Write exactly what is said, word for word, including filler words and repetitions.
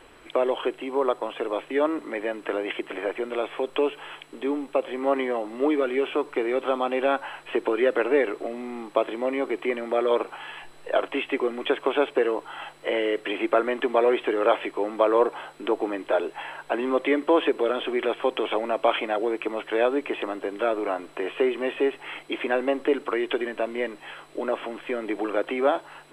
principal objetivo la conservación mediante la digitalización de las fotos de un patrimonio muy valioso que de otra manera se podría perder, un patrimonio que tiene un valor artístico en muchas cosas, pero eh, principalmente un valor historiográfico, un valor documental. Al mismo tiempo se podrán subir las fotos a una página web que hemos creado y que se mantendrá durante seis meses, y finalmente el proyecto tiene también una función divulgativa